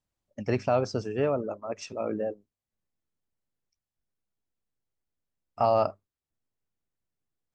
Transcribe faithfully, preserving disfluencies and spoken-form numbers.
انت ليك في الالعاب الاستراتيجيه ولا مالكش في الالعاب اللي هي؟ اه